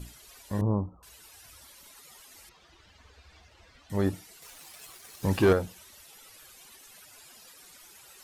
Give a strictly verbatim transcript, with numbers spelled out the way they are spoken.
Mhm. Oui. Ok. Ouais.